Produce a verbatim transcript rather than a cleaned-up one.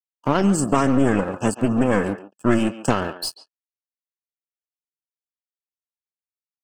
Hans von Mueller has been married three times.